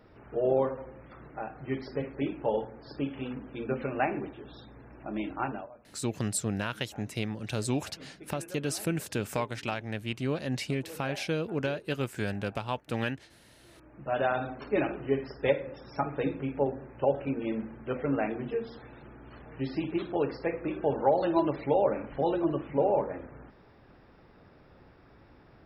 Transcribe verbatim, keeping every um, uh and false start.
Or uh, you expect people speaking in different languages. I mean, I know. Suchen zu Nachrichtenthemen untersucht. Fast jedes fünfte vorgeschlagene Video enthielt falsche oder irreführende Behauptungen. But um, you know, you expect something, people talking in different languages. You see people, expect people rolling on the floor and falling on the floor and